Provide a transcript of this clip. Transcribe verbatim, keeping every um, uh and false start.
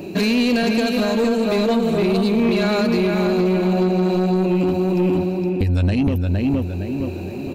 الذين كفروا بربهم يعدلون. In the name of the name of the name of the name